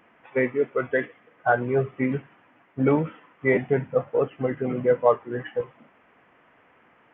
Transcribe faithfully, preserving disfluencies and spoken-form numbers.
Radio projects and news deals, Luce created the first multimedia corporation.